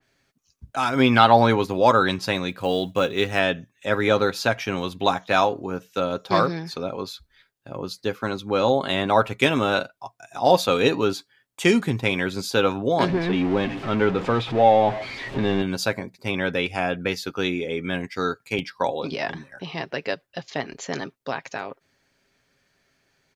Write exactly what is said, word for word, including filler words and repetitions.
I mean, not only was the water insanely cold, but it had every other section was blacked out with uh, tarp, mm-hmm. so that was that was different as well. And Arctic Enema also, it was two containers instead of one. Mm-hmm. So you went under the first wall, and then in the second container they had basically a miniature cage crawl in, yeah, in there. They had like a, a fence and it blacked out.